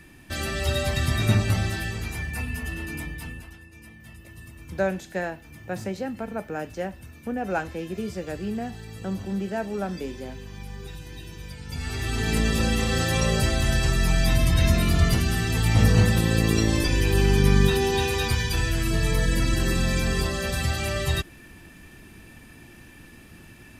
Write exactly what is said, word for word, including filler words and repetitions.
Doncs que, passejant per la platja, una blanca i grisa gavina em convidà a volar amb ella.